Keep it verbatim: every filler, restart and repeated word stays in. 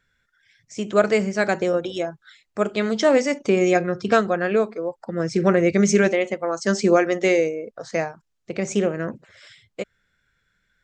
situarte desde esa categoría, porque muchas veces te diagnostican con algo que vos como decís, bueno, ¿y de qué me sirve tener esta información si igualmente, o sea, ¿de qué me sirve, no?